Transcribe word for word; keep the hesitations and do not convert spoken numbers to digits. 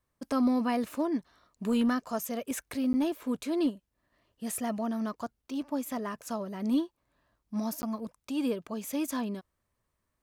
यो त mobile phone भुइँमा खसेर स्क्रिन नै फुट्यो नि। यसलाई बनाउन कति पैसा लाग्छ होला नि? मसँग उति धेर पैसै छैन।